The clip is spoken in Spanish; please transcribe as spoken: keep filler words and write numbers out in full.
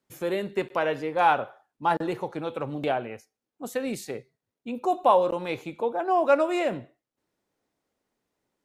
diferente para llegar más lejos que en otros mundiales? No se dice. En Copa Oro México ganó, ganó bien.